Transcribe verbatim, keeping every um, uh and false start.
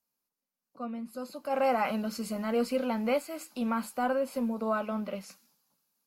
Comenzó su carrera en los escenarios irlandeses y más tarde se mudó a Londres.